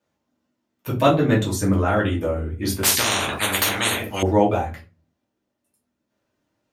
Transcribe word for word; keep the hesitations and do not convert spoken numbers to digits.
The fundamental similarity, though, is the same for any commit or rollback.